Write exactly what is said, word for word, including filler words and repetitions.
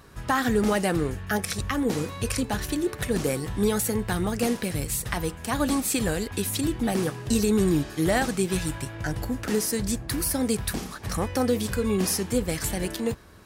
Parle-moi d'amour, un cri amoureux écrit par Philippe Claudel, mis en scène par Morgane Pérez, avec Caroline Silol et Philippe Magnan. Il est minuit, l'heure des vérités. Un couple se dit tout sans détour. trente ans de vie commune se déversent avec une